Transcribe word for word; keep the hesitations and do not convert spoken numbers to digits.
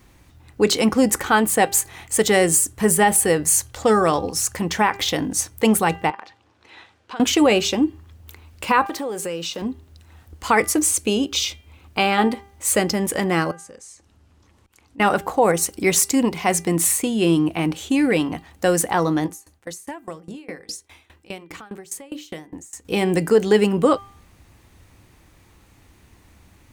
which includes concepts such as possessives, plurals, contractions, things like that. Punctuation, capitalization, parts of speech, and sentence analysis. Now, of course, your student has been seeing and hearing those elements for several years in conversations, in the Good Living book.